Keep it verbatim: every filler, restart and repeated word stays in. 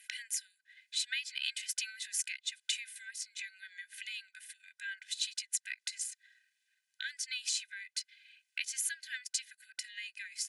pencil, she made an interesting little sketch of two frightened young women fleeing before a band of cheated spectres. Underneath she wrote, "It is sometimes difficult to lay ghosts